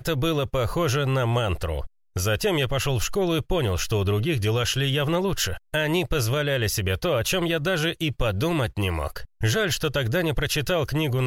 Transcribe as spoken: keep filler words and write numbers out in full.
Это было похоже на мантру. Затем я пошел в школу и понял, что у других дела шли явно лучше. Они позволяли себе то, о чем я даже и подумать не мог. Жаль, что тогда не прочитал книгу